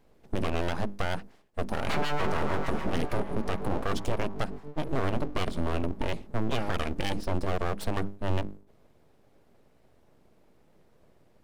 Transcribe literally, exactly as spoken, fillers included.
Mitä ne lähettää jotain, jotain, eikä jotain kuukauskirjettä, niin ne on niin personoidumpia ja parempia sen seurauksena.